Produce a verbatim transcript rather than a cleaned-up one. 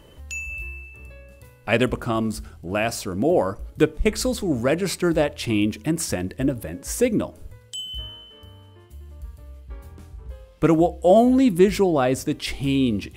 either becomes less or more, the pixels will register that change and send an event signal. But it will only visualize the change